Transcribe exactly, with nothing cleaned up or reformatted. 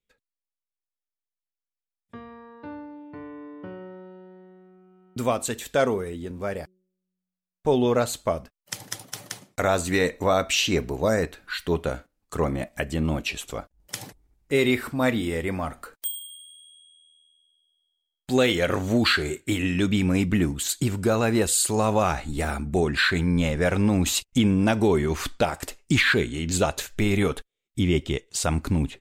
двадцать второе января. Полураспад. Разве вообще бывает что-то, кроме одиночества? Эрих Мария Ремарк. Плеер в уши и любимый блюз, и в голове слова «я больше не вернусь», и ногою в такт, и шеей взад вперед, и веки сомкнуть